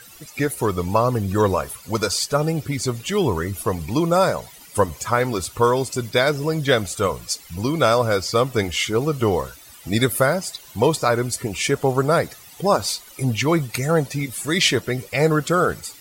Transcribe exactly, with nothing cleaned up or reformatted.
Gift for the mom in your life with a stunning piece of jewelry from Blue Nile. From timeless pearls to dazzling gemstones, Blue Nile has something she'll adore. Need it fast? Most items can ship overnight. Plus, enjoy guaranteed free shipping and returns.